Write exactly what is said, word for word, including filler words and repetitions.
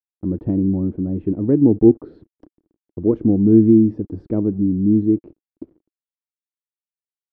I'm retaining more information. I've read more books. I've watched more movies. I've discovered new music.